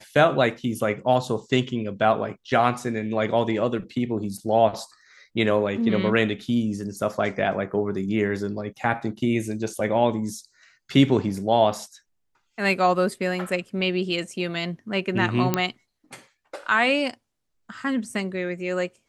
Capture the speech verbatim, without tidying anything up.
felt like he's like also thinking about like Johnson and like all the other people he's lost, you know, like, mm-hmm. you know, Miranda Keys and stuff like that, like over the years, and like Captain Keys and just like all these people he's lost. And like all those feelings, like maybe he is human, like in that mm-hmm. moment. I one hundred percent agree with you. Like